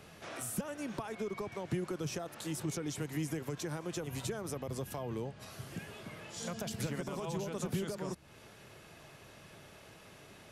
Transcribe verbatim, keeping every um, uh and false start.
Zanim Bajdur kopnął piłkę do siatki, słyszeliśmy gwizdek Wojciecha Mycia. Nie widziałem za bardzo faulu. No też mi się wydawało, chodziło o to, że piłka...